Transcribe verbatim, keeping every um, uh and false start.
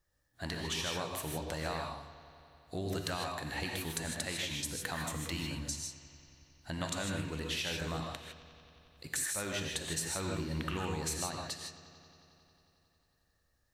and it will show up for what they are, all the dark and hateful temptations that come from demons. And not only will it show them up, exposure to this holy and glorious light